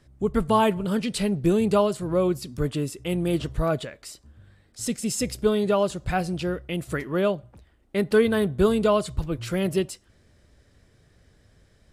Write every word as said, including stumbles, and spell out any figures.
would provide one hundred ten billion dollars for roads, bridges, and major projects, sixty-six billion dollars for passenger and freight rail, and thirty-nine billion dollars for public transit.